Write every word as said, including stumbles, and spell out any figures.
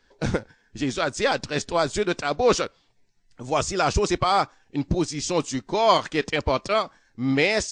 Jésus a dit, adresse-toi à Dieu de ta bouche. Voici la chose, c'est pas une position du corps qui est importante, mais